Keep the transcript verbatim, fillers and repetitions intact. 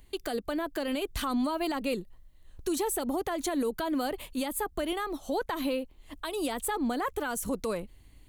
ही कल्पना करणे थांबवावे लागेल. तुझ्या सभोवतालच्या लोकांवर याचा परिणाम होत आहे आणि याचा मला त्रास होतोय.